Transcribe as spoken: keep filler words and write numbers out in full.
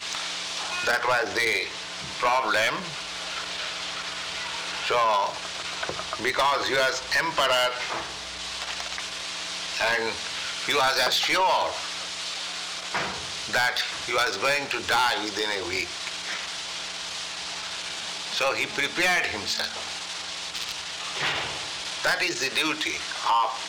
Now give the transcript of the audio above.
That was the problem. So, because he was emperor and he was assured that he was going to die within a week. So he prepared himself. That is the duty of